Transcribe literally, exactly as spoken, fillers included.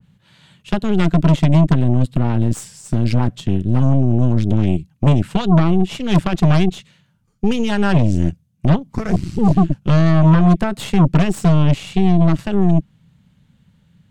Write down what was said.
Și atunci dacă președintele nostru a ales să joace la unu nouăzeci și doi mini-fotbal și noi facem aici mini-analize, nu? Corect. M-am uitat și în presă și la fel